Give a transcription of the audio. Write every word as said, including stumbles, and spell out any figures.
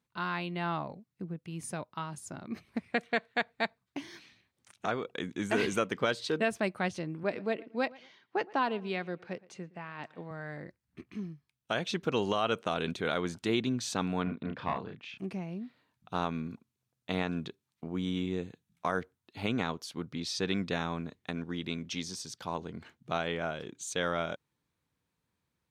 I know. It would be so awesome. I w- is, that, is that the question? That's my question. What what what what thought have you ever put to that? Or I actually put a lot of thought into it. I was dating someone in college. Okay. Um, and we our hangouts would be sitting down and reading Jesus is Calling by uh, Sarah.